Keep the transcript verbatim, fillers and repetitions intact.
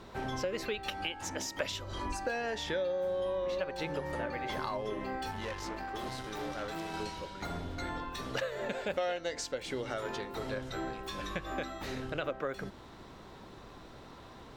So this week it's a special. Special! We should have a jingle for that, really, shouldn't we? Oh, yes, of course we will have a jingle, probably. For our next special, we'll have a jingle, definitely. Another broken...